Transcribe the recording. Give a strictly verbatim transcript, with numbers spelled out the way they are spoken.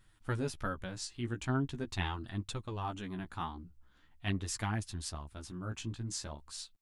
For this purpose he returned to the town and took a lodging in a khan, and disguised himself as a merchant in silks.